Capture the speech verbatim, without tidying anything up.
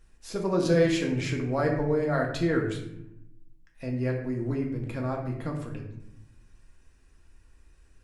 Civilization should wipe away our tears, and yet we weep and cannot be comforted.